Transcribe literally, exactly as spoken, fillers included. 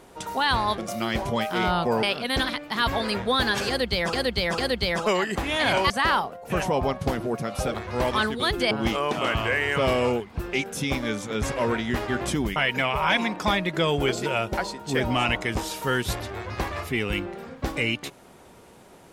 twelve. It's nine point eight. Uh, okay. And then I have only one on the other day, or the other day, or the other day. Or oh, yeah. It's out. First of all, one point four times seven. For all on one day. Week. Oh, my uh, damn. So eighteen is, is already your, your two weeks. All right, no, I'm inclined to go with, uh, with Monica's first feeling, eight.